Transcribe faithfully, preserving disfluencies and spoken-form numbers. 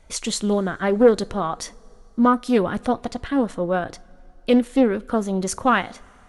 Mistress Lorna, I will depart. Mark you, I thought that a powerful word, in fear of causing disquiet.